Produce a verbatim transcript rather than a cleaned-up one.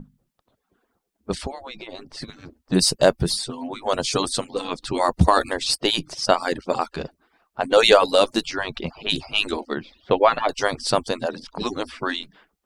Before we get into this episode, we want to show some love to our partner, Stateside Vodka. I know y'all love to drink and hate hangovers, so why not drink something that is gluten-free,